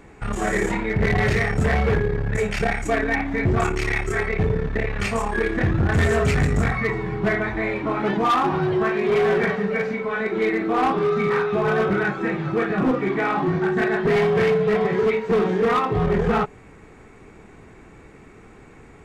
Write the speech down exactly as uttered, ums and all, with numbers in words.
Everything you did is that record. Ain't back by laughing, fuck that record. They can fall with it, I know that's practice. Write my name on the wall. Money in the rest cause she wanna get involved. She hop on a blessing with the hookah go. I tell her bang bang, that shit so strong. It's up.